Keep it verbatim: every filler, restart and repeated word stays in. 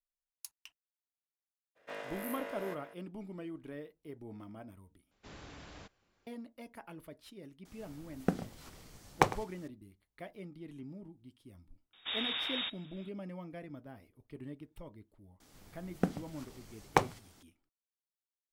Bungu mar Karura en bungu mayudre e boma ma Nairobi. En eka aluf achiel gi piero ang'wen opogre nyadidek ka en dier Limuru gi Kiambu. En achiel kuom bunge mane Wangari Maathai okedone gi thoge kuo kane gidwa mondo oged e igi.